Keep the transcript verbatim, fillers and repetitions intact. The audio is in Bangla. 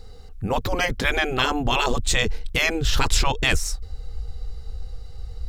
নতুন এই ট্রেনের নাম বলা হচ্ছে এন সাতশো এস।